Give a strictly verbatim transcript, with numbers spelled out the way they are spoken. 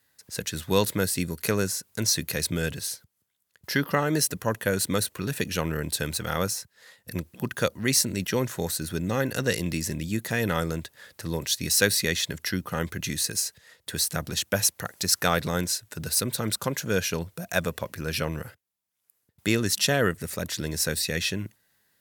such as World's Most Evil Killers and Suitcase Murders. True crime is the Podco's most prolific genre in terms of hours, and Woodcut recently joined forces with nine other indies in the U K and Ireland to launch the Association of True Crime Producers to establish best practice guidelines for the sometimes controversial but ever popular genre. Beale is chair of the fledgling association